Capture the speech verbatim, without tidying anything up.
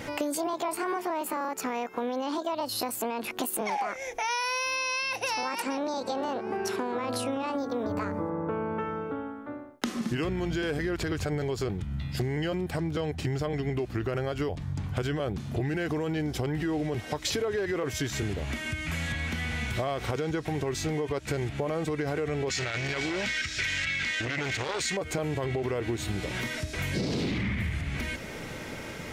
근심해결사무소에서 저의 고민을 해결해 주셨으면 좋겠습니다. 저와 장미에게는 정말 중요한 일입니다. 이런 문제의 해결책을 찾는 것은 중년 탐정 김상중도 불가능하죠. 하지만 고민의 근원인 전기요금은 확실하게 해결할 수 있습니다. 아, 가전제품 덜 쓴 것 같은 뻔한 소리 하려는 것은 아니냐고요? 우리는 더 스마트한 방법을 알고 있습니다.